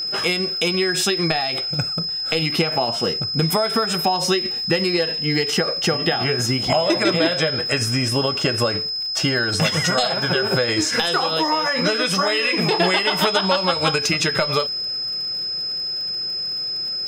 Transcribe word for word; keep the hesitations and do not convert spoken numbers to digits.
in in your sleeping bag, and you can't fall asleep. The first person to fall asleep, then you get you get cho- choked out. You get Zeke. All I can imagine is these little kids like. Tears like dragged to their face. Stop crying! They're just waiting, waiting for the moment when the teacher comes up.